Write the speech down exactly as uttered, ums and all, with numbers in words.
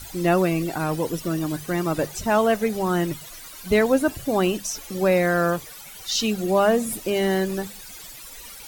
knowing uh, what was going on with Grandma. But tell everyone, there was a point where she was in